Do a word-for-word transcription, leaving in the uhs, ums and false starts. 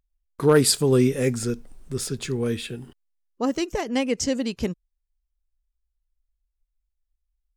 gracefully exit the situation. Well, I think that negativity can